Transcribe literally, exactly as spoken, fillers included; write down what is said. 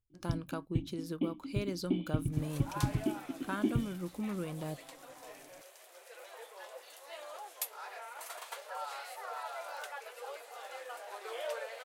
gatandika kwikirizibwa kuheereza omu gavumenti kandi omuri rukumi rwenda